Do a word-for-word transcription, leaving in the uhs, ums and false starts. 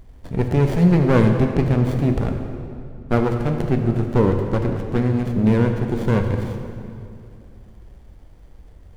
If the ascending road did become steeper, I was comforted with the thought that it was bringing us nearer to the surface.